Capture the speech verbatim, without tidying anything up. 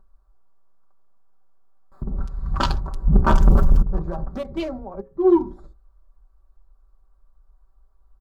Je vais péter moi tous.